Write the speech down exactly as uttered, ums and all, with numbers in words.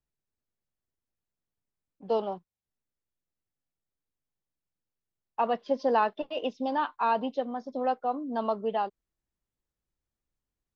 दोनों। अब अच्छे चला के इसमें ना आधी चम्मच से थोड़ा कम नमक भी डाल।